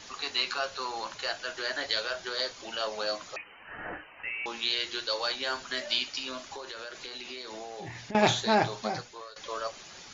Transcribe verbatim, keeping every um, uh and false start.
उनके देखा तो उनके अंदर जो है ना जगर जो है फूला हुआ है उनका। तो ये जो दवाइयाँ हमने दी थी उनको जगर के लिए वो उससे तो मतलब थोड़ा